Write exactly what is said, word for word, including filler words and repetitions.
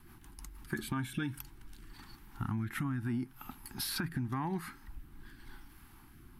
fits nicely. And we'll try the second valve.